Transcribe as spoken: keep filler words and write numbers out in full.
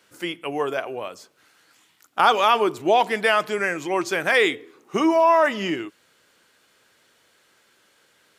feet of where that was. I, I was walking down through there and the Lord saying, hey, who are you?